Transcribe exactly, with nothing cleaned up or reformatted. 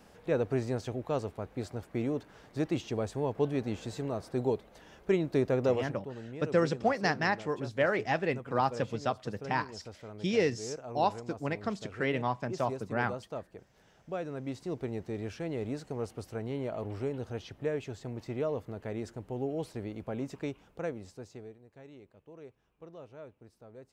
ряда президентских указов, подписанных в период с две тысячи восьмого по две тысячи семнадцатый год. Принятые тогда Вашингтоном меры. But there was a point in that match where it was very evident Karatsev was up to the task. He is off the, when it comes to creating offense off the ground. Байден объяснил принятые решения риском распространения оружейных расщепляющихся материалов на Корейском полуострове и политикой правительства Северной Кореи, которые продолжают представлять